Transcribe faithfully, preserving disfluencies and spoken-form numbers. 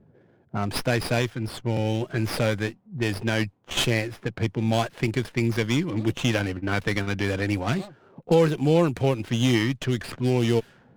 um, stay safe and small, and so that there's no chance that people might think of things of you, and which you don't even know if they're going to do that anyway? Or is it more important for you to explore your